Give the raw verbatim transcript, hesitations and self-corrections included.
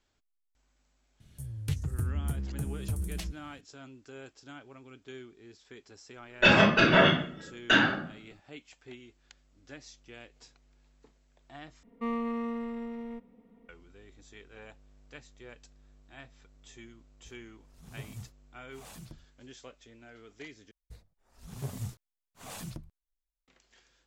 Right, I'm in the workshop again tonight, and uh, tonight what I'm going to do is fit a C I A to a H P DeskJet F. Over there, you can see it there. DeskJet F two two eight zero, and just let you know these are just